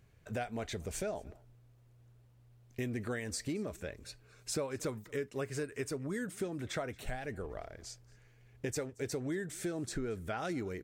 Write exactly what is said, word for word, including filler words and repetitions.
that much of the film in the grand scheme of things. So it's a, it, like I said, it's a weird film to try to categorize. It's a, it's a weird film to evaluate